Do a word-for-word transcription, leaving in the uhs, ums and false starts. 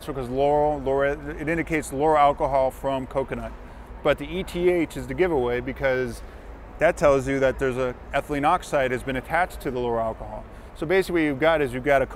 Because laurel, laurel, it indicates laurel alcohol from coconut. But the E T H is the giveaway because that tells you that there's a ethylene oxide has been attached to the laurel alcohol. So basically what you've got is you've got a